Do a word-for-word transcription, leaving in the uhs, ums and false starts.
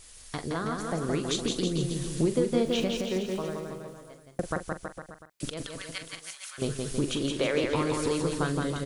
At last they reached the inn, whither their chesters followed, which he very honestly refunded.